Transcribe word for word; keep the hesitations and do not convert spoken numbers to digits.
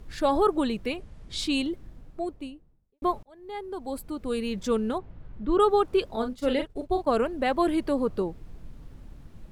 শহরগুলিতে শিল, পুঁতি এবং অন্যান্য বস্তু তৈরির জন্য দূরবর্তী অঞ্চলের উপকরণ ব্যবহৃত হতো।